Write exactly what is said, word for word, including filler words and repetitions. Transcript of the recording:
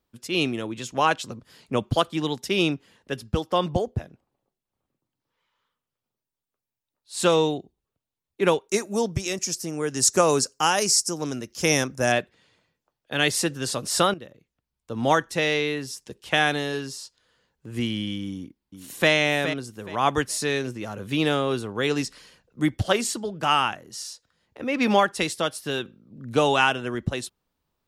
team. You know, we just watched them, you know, plucky little team that's built on bullpen. So, you know, it will be interesting where this goes. I still am in the camp that, and I said this on Sunday, the Martes, the Cannas, the Phams, the Robertsons, the Ottavinos, the Rayleys, replaceable guys. And maybe Marte starts to go out of the replaceable